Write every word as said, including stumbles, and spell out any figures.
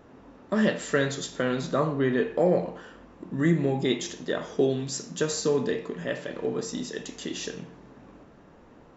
I had friends whose parents downgraded or remortgaged their homes just so they could have an overseas education